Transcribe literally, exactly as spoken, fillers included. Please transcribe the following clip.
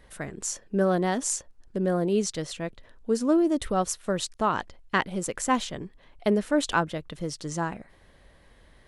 France. Milaness, the Milanese district, was Louis the twelfth's first thought at his accession and the first object of his desire.